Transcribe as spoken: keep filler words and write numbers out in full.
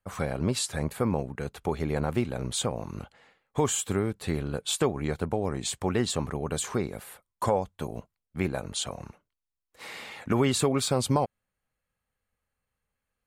skäl misstänkt för mordet på Helena Wilhelmsson, hustru till Storgöteborgs polisområdeschef Cato Wilhelmsson. Louise Olsens man